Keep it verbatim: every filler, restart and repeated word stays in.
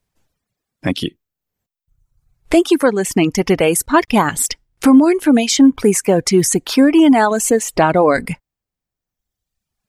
Thank you. Thank you for listening to today's podcast. For more information, please go to security analysis dot org.